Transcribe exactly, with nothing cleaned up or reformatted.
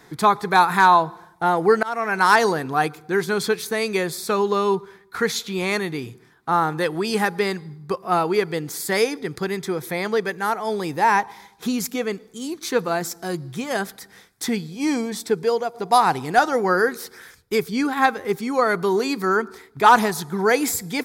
We talked about how uh, we're not on an island. Like, there's no such thing as solo Christianity. Um, that we have been uh, we have been saved and put into a family, but not only that, He's given each of us a gift to use to build up the body. In other words, if you have if you are a believer, God has grace gifted